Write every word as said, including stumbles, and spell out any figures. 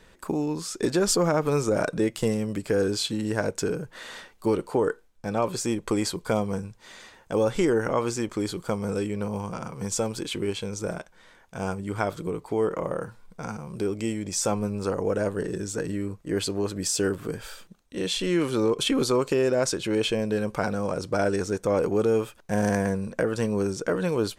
Cools. It just so happens that they came because she had to go to court, and obviously the police will come and, well, here obviously the police will come and let you know um, in some situations that um, you have to go to court, or um, they'll give you the summons or whatever it is that you you're supposed to be served with. Yeah, she was she was okay. That situation didn't pan out as badly as they thought it would have, and everything was everything was